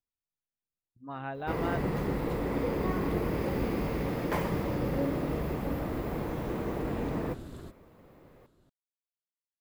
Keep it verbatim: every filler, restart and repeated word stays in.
Mga halaman.